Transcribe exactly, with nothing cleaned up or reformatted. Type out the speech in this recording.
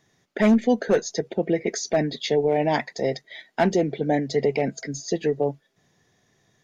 Painful cuts to public expenditure were enacted and implemented against considerable